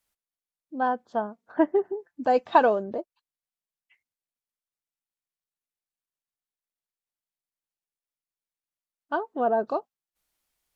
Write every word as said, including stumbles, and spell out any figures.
맞아. 날카로운데? 어? 뭐라고?